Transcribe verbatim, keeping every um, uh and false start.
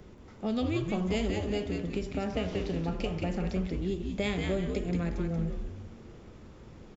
oh normally from there I walk there to Bugis plus then I go to the market and buy something to eat then I go and take M R T one